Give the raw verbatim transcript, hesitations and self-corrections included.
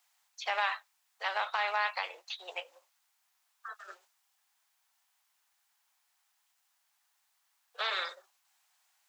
ใช่ป่ะแล้วก็ค่อยว่ากันอีกทีหนึ่งอืม